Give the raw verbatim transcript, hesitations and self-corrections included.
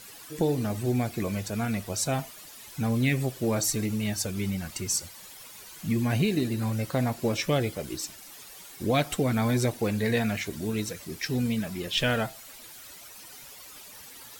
upepo unavuma kilomita nane kwa saa na unyevu kuwa asilimia sabini na tisa. Juma hili linaonekana kuwa shwari kabisa. Watu wanaweza kuendelea na shughuli za kiuchumi na biashara